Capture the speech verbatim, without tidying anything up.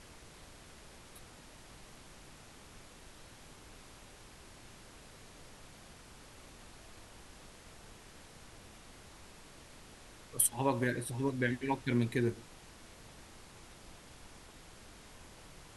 صحابك بي... صحابك بيعملوا اكتر من كده.